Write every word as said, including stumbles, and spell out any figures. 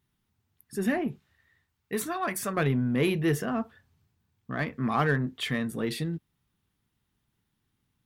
He says, hey, it's not like somebody made this up, right? Modern translation.